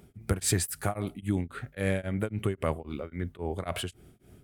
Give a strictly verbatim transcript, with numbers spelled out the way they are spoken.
Persist, Carl Jung. Ε, δεν το είπα εγώ, δηλαδή, μην το γράψεις